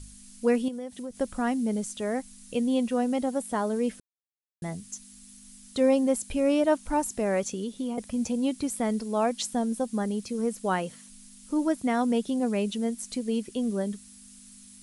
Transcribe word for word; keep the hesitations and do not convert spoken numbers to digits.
where he lived with the Prime Minister in the enjoyment of a salary from the government. During this period of prosperity, he had continued to send large sums of money to his wife, who was now making arrangements to leave England.